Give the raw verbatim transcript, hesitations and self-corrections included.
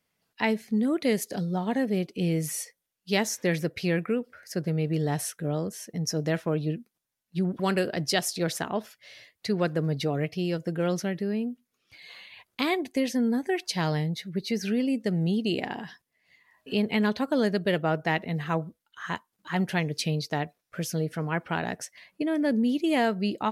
I've noticed a lot of it is, yes, there's a peer group, so there may be less girls, and so therefore you you want to adjust yourself to what the majority of the girls are doing. And there's another challenge, which is really the media. In, and I'll talk a little bit about that and how, how I'm trying to change that personally from our products. You know, in the media, we